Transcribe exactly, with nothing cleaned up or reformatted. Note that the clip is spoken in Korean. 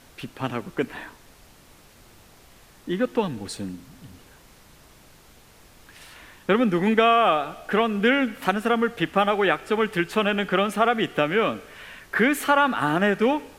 비판하고 끝나요. 이것 또한 모순입니다. 여러분, 누군가 그런 늘 다른 사람을 비판하고 약점을 들춰내는 그런 사람이 있다면 그 사람 안에도